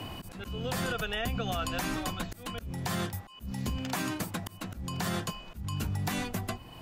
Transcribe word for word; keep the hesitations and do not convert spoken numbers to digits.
And there's a little bit of an angle on this, so I'm assuming